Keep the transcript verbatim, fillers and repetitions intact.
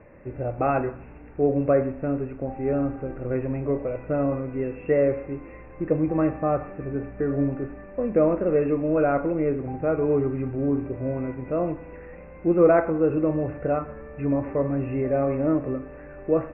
de trabalho, ou algum pai de santo de confiança, através de uma incorporação no guia-chefe, fica muito mais fácil você fazer essas perguntas, ou então através de algum oráculo mesmo, como tarô, jogo de búzios, runas. Então, os oráculos ajudam a mostrar de uma forma geral e ampla o